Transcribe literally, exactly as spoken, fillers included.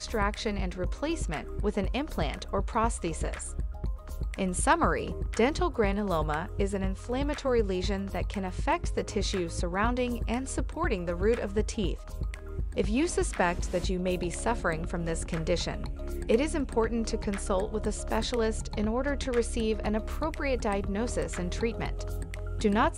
extraction and replacement with an implant or prosthesis. In summary, dental granuloma is an inflammatory lesion that can affect the tissue surrounding and supporting the root of the teeth. If you suspect that you may be suffering from this condition, it is important to consult with a specialist in order to receive an appropriate diagnosis and treatment. Do not